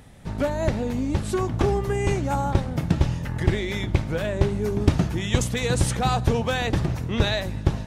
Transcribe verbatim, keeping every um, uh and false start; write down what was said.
Beicu gumijā, gribēju justies kā tu, bet ne